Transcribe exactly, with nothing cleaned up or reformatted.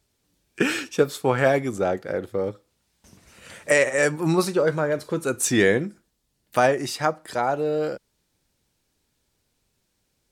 Ich hab's vorhergesagt einfach. Äh, äh, muss ich euch mal ganz kurz erzählen, weil ich habe gerade